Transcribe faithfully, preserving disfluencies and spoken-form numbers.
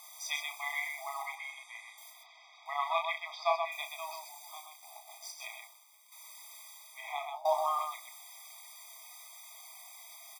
stated where, where we need to be. We're looking for something that fills the limit and stay. We have more